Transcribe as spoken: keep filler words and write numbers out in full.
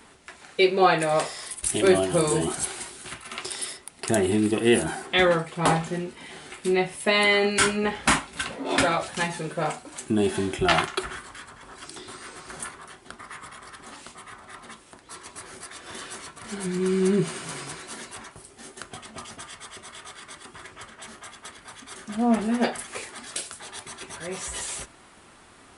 It might not. It might cool. not be. Okay, who have we got here? Error of Titan. Nathan Clark. Nathan Clark. Nathan Clark. Um, oh look. Grace.